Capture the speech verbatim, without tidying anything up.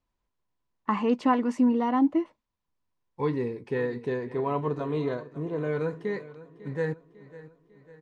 ¿Has hecho algo similar antes? Oye, qué, qué, qué bueno por tu amiga. Mira, la verdad es que